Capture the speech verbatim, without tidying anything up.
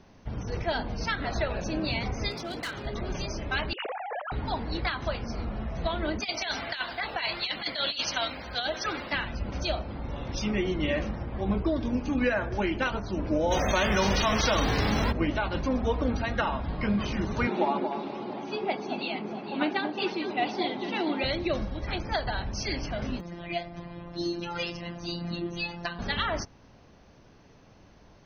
此刻，上海税务青年身处党的初心始发地奉一大会址，光荣见证党的百年奋斗历程和重大成就。新的一年，我们共同祝愿伟大的祖国繁荣昌盛，伟大的中国共产党更续辉煌。新的起点，我们将继续诠释税务人永不褪色的赤诚与责任，以优异成绩迎接党的二十。